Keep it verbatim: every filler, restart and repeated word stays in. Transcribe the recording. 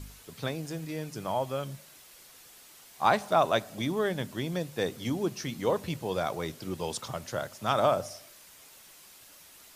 the Plains Indians and all them, I felt like we were in agreement that you would treat your people that way through those contracts, not us.